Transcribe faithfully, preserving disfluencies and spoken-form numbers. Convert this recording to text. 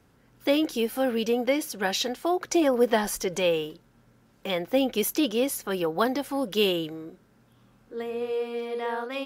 Thank you for reading this Russian folktale with us today. And thank you, Stigis, for your wonderful game. Little